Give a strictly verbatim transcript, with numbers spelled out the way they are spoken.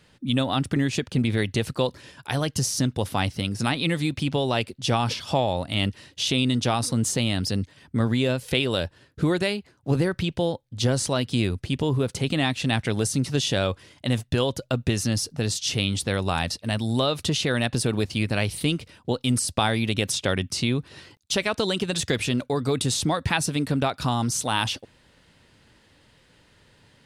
You know, entrepreneurship can be very difficult. I like to simplify things. And I interview people like Josh Hall and Shane and Jocelyn Sams and Maria Fela. Who are they? Well, they're people just like you, people who have taken action after listening to the show and have built a business that has changed their lives. And I'd love to share an episode with you that I think will inspire you to get started too. Check out the link in the description or go to smartpassiveincome.com slash